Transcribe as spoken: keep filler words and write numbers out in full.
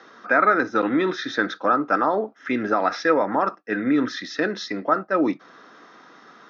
A terra des del mil sis-cents quaranta-nou fins a la seva mort el mil sis-cents cinquanta-vuit.